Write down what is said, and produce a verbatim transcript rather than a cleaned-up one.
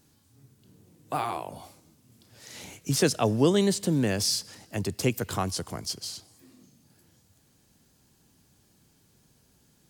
Wow. He says a willingness to miss and to take the consequences.